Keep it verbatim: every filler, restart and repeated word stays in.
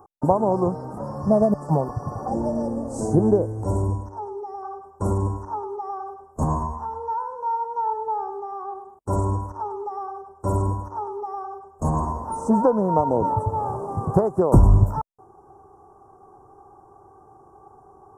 İmamoğlu. Neden İmamoğlu? Şimdi siz de mi İmamoğlu? Peki o.